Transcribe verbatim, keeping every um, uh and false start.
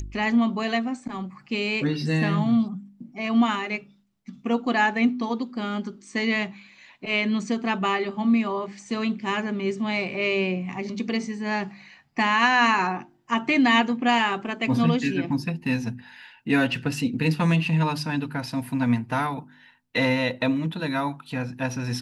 traz uma boa elevação, porque Pois é. são, é uma área procurada em todo canto, seja é, no seu trabalho, home office ou em casa mesmo, é, é- a gente precisa estar atenado para para a Com certeza, tecnologia. com certeza. E, ó, tipo assim, principalmente em relação à educação fundamental, é, é muito legal que as- essas